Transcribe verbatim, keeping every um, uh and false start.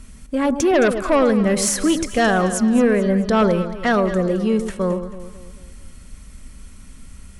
The idea of calling those sweet girls, Muriel and Dolly, elderly youthful.